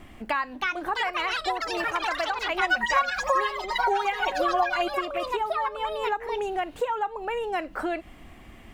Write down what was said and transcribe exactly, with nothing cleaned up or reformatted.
กันมึงเข้าใจไหมกูมีความจำเป็นต้องใช้เงินเหมือนกันกูยังเห็นมึงลงไอจีไปเที่ยวโน่นนี่นี่แล้วมึงมีเงินเที่ยวแล้วมึงไม่มีเงินคืน